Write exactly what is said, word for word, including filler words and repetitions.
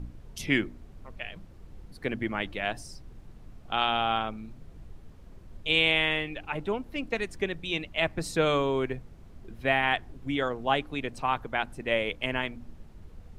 two. Okay. It's going to be my guess. Um, and I don't think that it's going to be an episode that we are likely to talk about today. And I'm